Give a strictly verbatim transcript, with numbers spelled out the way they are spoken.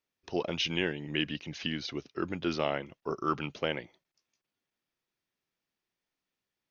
Municipal engineering may be confused with urban design or urban planning.